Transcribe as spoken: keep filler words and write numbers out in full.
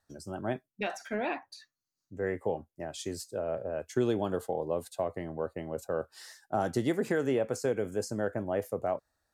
Isn't that right? That's correct. Very cool. Yeah, she's uh, uh, truly wonderful. I love talking and working with her. Uh, did you ever hear the episode of This American Life about